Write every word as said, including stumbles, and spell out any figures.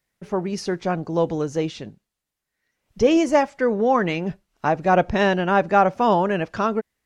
for research on globalization. Days after warning, I've got a pen and I've got a phone, and if Congress